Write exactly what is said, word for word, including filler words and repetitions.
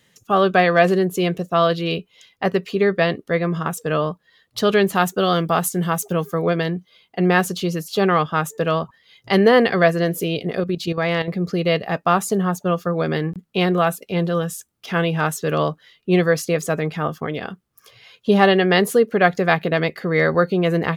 followed by a residency in pathology at the Peter Bent Brigham Hospital, Children's Hospital and Boston Hospital for Women, and Massachusetts General Hospital, and then a residency in O B G Y N completed at Boston Hospital for Women and Los Angeles County Hospital, University of Southern California. He had an immensely productive academic career working as an